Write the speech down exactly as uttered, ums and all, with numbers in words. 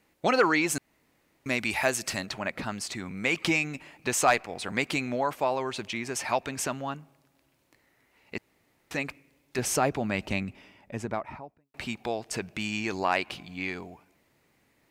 One of the reasons you may be hesitant when it comes to making disciples or making more followers of Jesus, helping someone, is I think disciple making is about helping people to be like you.